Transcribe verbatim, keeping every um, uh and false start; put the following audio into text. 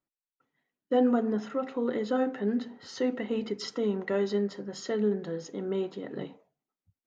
Then when the throttle is opened, superheated steam goes into the cylinders immediately.